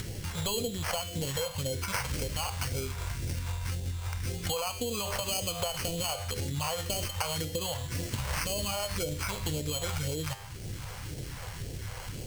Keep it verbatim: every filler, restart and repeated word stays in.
दोन दिवसात निर्णय होण्याची शक्यता आहे. सोलापूर लोकसभा मतदारसंघात महाविकास आघाडीकडून सौ महाराज यांची उमेदवारी जाहीर झाली.